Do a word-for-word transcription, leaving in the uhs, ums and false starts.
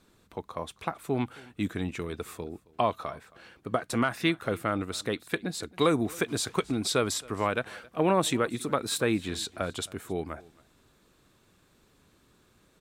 podcast platform, you can enjoy the full archive. But back to Matthew, co-founder of Escape Fitness, a global fitness equipment and services provider. I want to ask you about, you talked about the stages uh, just before, Matt.